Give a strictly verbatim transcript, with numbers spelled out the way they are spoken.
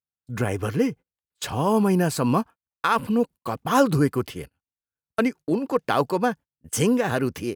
ड्राइभरले छ महिनासम्म आफ्नो कपाल धोएको थिएन अनि उनको टाउकोमा झिँगाहरू थिए।